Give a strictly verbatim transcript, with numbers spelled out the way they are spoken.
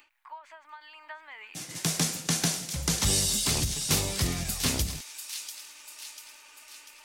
cosas más lindas me dices?